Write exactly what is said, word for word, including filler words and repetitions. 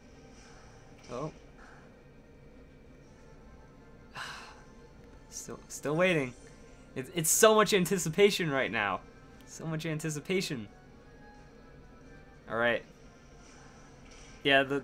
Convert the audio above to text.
Oh. Still, still waiting. It's, it's so much anticipation right now. So much anticipation. All right. Yeah, the